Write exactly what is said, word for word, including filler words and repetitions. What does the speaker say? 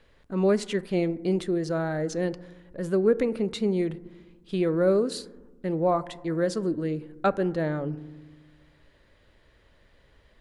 A moisture came into his eyes, and as the whipping continued, he arose and walked irresolutely up and down.